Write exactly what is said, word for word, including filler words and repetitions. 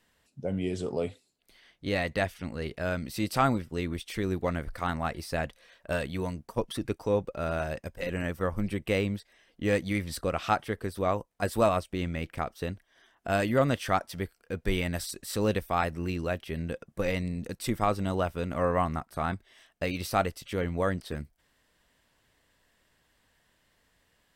them years at Leigh. Yeah, definitely. Um, so your time with Leigh was truly one of a kind, like you said. Uh, you won cups at the club, uh, appeared in over one hundred games. You, you even scored a hat-trick as well, as well as being made captain. Uh, you're on the track to be, uh, being a solidified Leigh legend, but in two thousand eleven, or around that time, uh, you decided to join Warrington.